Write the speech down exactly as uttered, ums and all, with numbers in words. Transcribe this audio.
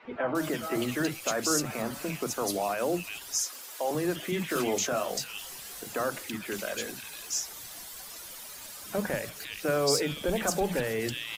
ever get dangerous cyber enhancements with her wilds? Only the future will tell. The dark future, that is. Okay, so it's been a couple of days.